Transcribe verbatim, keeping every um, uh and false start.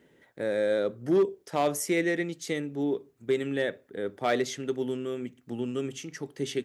Ee, bu tavsiyelerin için, bu benimle e, paylaşımda bulunduğum bulunduğum için çok teşekkür